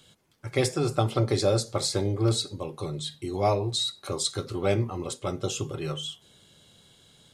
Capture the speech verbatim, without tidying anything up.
Aquestes estan flanquejades per sengles balcons, iguals que els que trobem amb les plantes superiors.